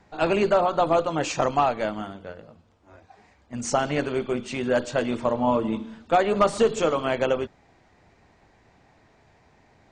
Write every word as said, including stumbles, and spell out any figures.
अगली दफा दफा तो मैं शर्मा गया। मैंने कहा यार इंसानियत भी कोई चीज है। अच्छा जी फरमाओ जी। कहा जी मस्जिद चलो। मैं कहा